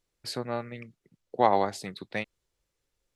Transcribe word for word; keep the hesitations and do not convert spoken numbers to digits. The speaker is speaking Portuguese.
Funcionando em qual, assim, tu tem?